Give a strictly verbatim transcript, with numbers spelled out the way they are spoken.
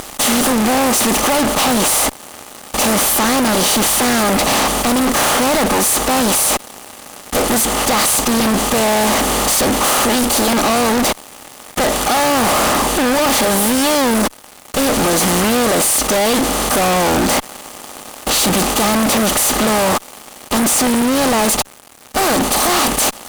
through the woods with great pace, till finally she found an incredible space. It was dusty and bare, so creaky and old, but oh, what a view! It was real estate gold. She began to explore, and soon realized, oh, that!